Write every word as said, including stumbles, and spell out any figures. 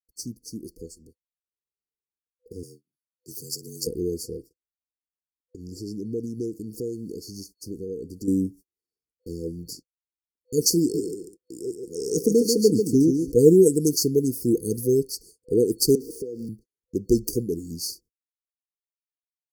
keep cute as possible. Um, because I know exactly what it's like. And this isn't a money making thing, this is just something I wanted to do. And actually, if I make some money too, but I only want to make some money through adverts. I want to take from the big companies